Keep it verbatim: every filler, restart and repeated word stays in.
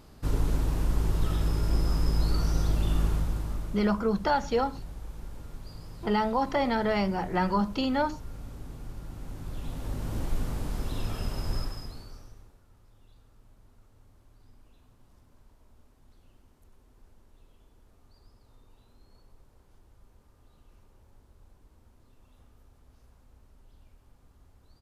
De los crustáceos, la langosta de Noruega, langostinos,